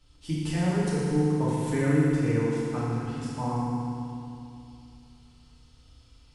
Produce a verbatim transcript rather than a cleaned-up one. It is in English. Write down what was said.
He carried a book of fairy tales under his arm.